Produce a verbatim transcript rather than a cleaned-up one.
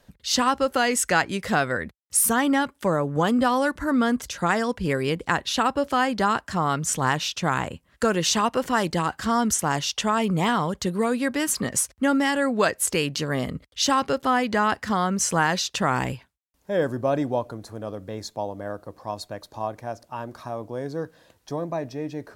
Shopify's got you covered. Sign up for a one dollar per month trial period at shopify.com slash try. Go to shopify.com slash try now to grow your business, no matter what stage you're in. Shopify.com slash try. Hey everybody, welcome to another Baseball America Prospects podcast. I'm Kyle Glazer, joined by J J